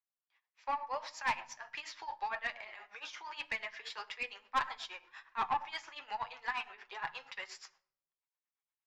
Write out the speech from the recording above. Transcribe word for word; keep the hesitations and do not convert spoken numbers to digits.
For both sides, a peaceful border and a mutually beneficial trading partnership are obviously more in line with their interests.